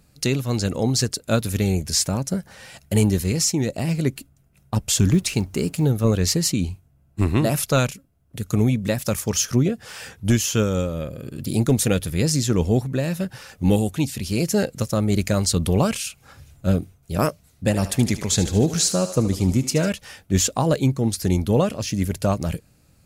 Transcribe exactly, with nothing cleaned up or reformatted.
deel van zijn omzet uit de Verenigde Staten. En in de V S zien we eigenlijk absoluut geen tekenen van recessie. Mm-hmm. Blijft daar, de economie blijft daar fors groeien. Dus uh, die inkomsten uit de V S die zullen hoog blijven. We mogen ook niet vergeten dat de Amerikaanse dollar uh, ja, bijna twintig procent hoger staat dan begin dit jaar. Dus alle inkomsten in dollar, als je die vertaalt naar